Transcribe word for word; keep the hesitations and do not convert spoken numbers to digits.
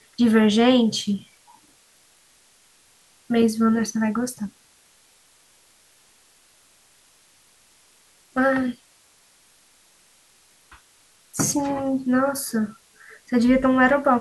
Divergente, Maze Runner você vai gostar. Ai, sim, nossa. Você devia ter um Letterboxd.